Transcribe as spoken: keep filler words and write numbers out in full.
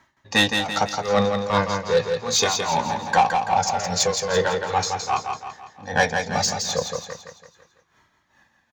ていた活動に関して、もしあの何か浅田さんに詳細がありましたらお願いいたしますでしょうか。